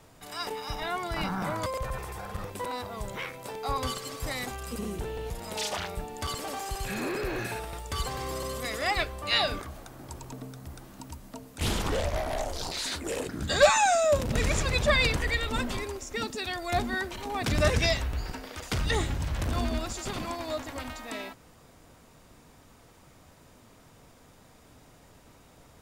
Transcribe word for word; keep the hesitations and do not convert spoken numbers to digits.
Emily, uh, oh, oh, okay. Uh, okay, random, go! I guess we can try if they're gonna lock in skeleton or whatever. I don't want to do that again. No, let's just have a normal ulti run today.